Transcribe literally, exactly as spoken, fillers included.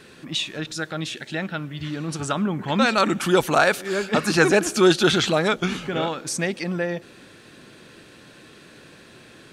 ich ehrlich gesagt gar nicht erklären kann, wie die in unsere Sammlung kommt. Nein, nein, Tree of Life hat sich ersetzt durch, durch eine Schlange. Genau, Snake Inlay.